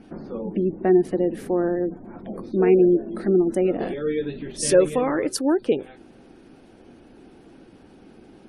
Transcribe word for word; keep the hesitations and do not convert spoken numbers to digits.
be benefited for mining criminal data. So far, it's working.